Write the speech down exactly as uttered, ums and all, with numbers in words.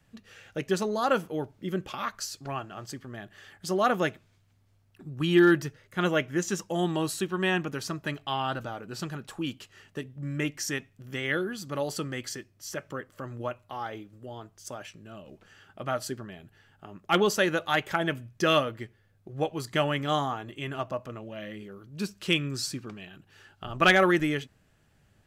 Like there's a lot of, or even Pac's run on Superman. There's a lot of like weird kind of like, this is almost Superman, but there's something odd about it. There's some kind of tweak that makes it theirs, but also makes it separate from what I want slash know about Superman. Um, I will say that I kind of dug what was going on in Up, Up, and Away, or just King's Superman. Um, but I got to read the issue.